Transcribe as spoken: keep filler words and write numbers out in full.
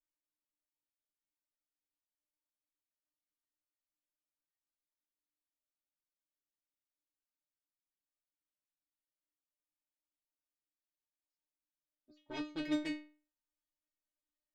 sports में cricket